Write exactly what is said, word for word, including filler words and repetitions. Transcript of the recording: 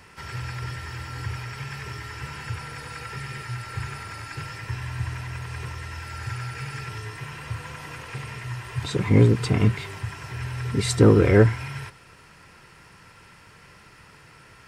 So here's the tank. He's still there.